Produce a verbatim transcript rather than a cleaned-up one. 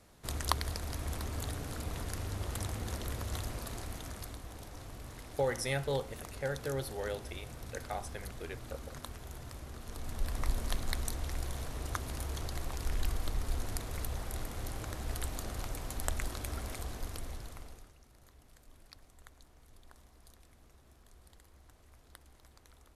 For example, if a character was royalty, their costume included purple.